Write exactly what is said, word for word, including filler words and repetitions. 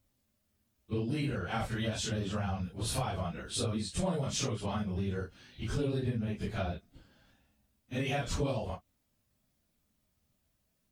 The leader after yesterday's round was five under. So he's twenty-one strokes behind the leader. He clearly didn't make the cut. And he had twelve.